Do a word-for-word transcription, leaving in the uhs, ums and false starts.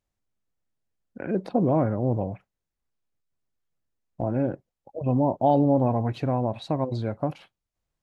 E tabii aynen o da var. Hani o zaman Alman araba kiralarsak az yakar.